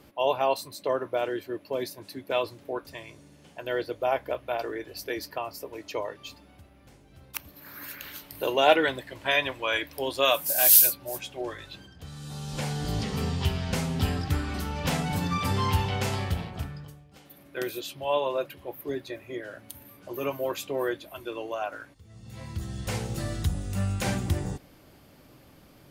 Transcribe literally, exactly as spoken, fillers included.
All house and starter batteries were replaced in two thousand fourteen, and there is a backup battery that stays constantly charged. The ladder in the companionway pulls up to access more storage. There is a small electrical fridge in here, a little more storage under the ladder.